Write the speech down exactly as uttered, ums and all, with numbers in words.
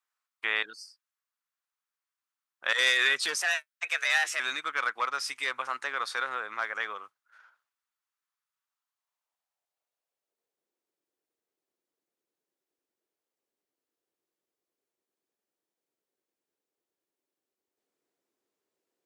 Que es- eh, de hecho, esa es la que te iba a decir. El único que recuerdo así que es bastante grosero es McGregor.